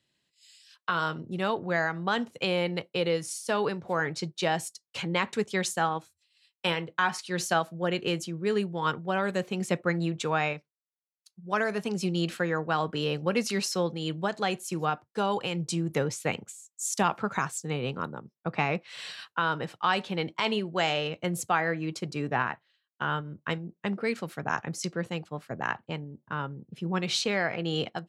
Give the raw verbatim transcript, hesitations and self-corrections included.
Um, you know, where a month in, it is so important to just connect with yourself and ask yourself what it is you really want. What are the things that bring you joy? What are the things you need for your well-being? What does your soul need? What lights you up? Go and do those things. Stop procrastinating on them. Okay. Um, if I can in any way inspire you to do that, um, I'm, I'm grateful for that. I'm super thankful for that. And um, if you want to share any of